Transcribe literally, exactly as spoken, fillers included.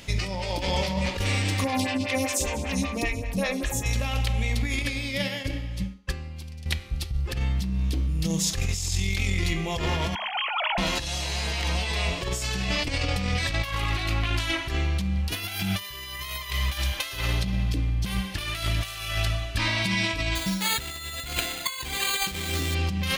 Con che supplementensidad mi bien nos quisimos.